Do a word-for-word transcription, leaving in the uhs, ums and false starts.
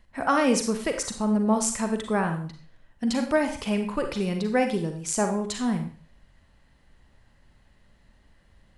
Her eyes were fixed upon the moss-covered ground, and her breath came quickly and irregularly several times.